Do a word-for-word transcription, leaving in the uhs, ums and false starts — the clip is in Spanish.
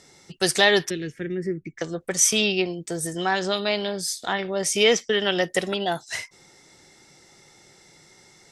Y pues claro, todas las farmacéuticas lo persiguen, entonces más o menos algo así es, pero no la he terminado.